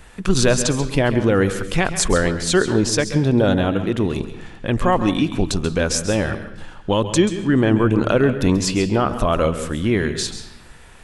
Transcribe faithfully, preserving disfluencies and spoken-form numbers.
He possessed a vocabulary for cat swearing certainly second to none out of Italy, and probably equal to the best there, while Duke remembered and uttered things he had not thought of for years.